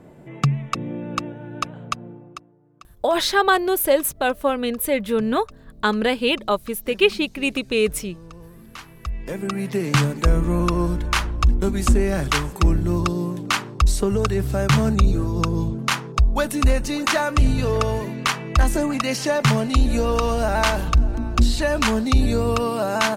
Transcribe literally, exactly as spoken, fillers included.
অসামান্য সেলস পারফরম্যান্সের জন্য আমরা হেড অফিস থেকে স্বীকৃতি পেয়েছি।